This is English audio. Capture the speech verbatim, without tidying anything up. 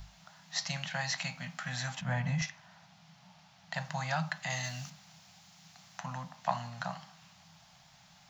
steamed rice cake with preserved radish, tempoyak, and pulut panggang.